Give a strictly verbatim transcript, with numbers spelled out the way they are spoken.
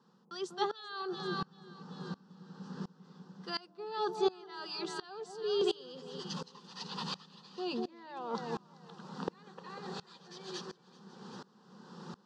Release the hound. Good girl, Tato. You're so sweetie. Good girl.